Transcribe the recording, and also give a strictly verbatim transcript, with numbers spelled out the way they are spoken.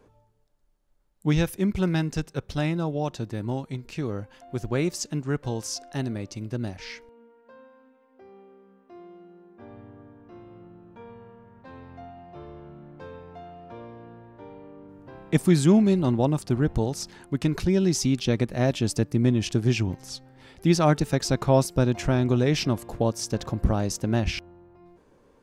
We have implemented a planar water demo in Cure with waves and ripples animating the mesh. If we zoom in on one of the ripples, we can clearly see jagged edges that diminish the visuals. These artifacts are caused by the triangulation of quads that comprise the mesh.